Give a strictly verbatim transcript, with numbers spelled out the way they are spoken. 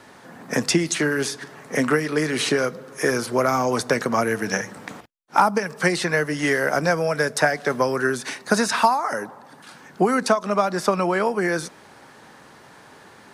and teachers and great leadership is what I always think about every day. I've been patient every year. I never wanted to attack the voters because it's hard. We were talking about this on the way over here.